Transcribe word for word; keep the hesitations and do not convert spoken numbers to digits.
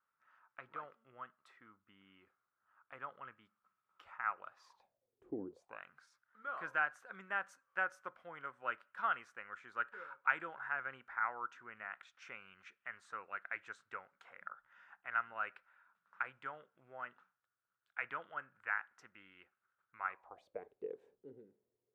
I don't right. want to be, I don't want to be calloused towards things. No. Because that's, I mean, that's that's the point of, like, Connie's thing, where she's like, yeah. I don't have any power to enact change, and so, like, I just don't care. And I'm like, I don't want, I don't want that to be my perspective. Mm-hmm.